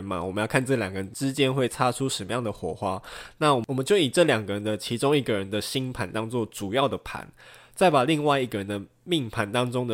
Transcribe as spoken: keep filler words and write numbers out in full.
嘛，我们要看这两个人之间会擦出什么样的火花。那我们就以这两个人的其中一个人的星盘当做主要的盘，再把另外一个人的命盘当中的